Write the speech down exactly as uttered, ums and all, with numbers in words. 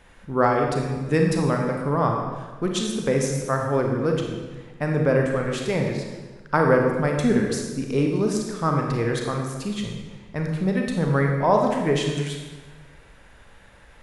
Right, and then to learn the Quran, which is the basis of our holy religion, and the better to understand it, I read with my tutors, the ablest commentators on its teaching, and committed to memory all the traditions